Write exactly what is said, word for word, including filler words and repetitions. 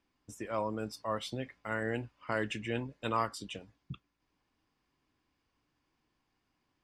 The elements arsenic, iron, hydrogen, and oxygen.